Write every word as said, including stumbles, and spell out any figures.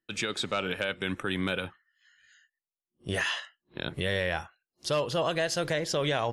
The jokes about it have been pretty meta. Yeah. Yeah. Yeah, yeah, yeah. So, so, I guess, okay, so yeah, I'll